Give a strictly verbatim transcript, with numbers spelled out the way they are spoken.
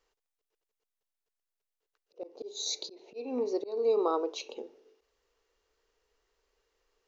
эротический фильм зрелые мамочки